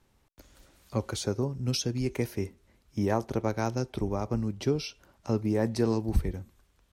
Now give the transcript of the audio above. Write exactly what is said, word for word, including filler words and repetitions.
El caçador no sabia què fer i altra vegada trobava enutjós el viatge a l'Albufera.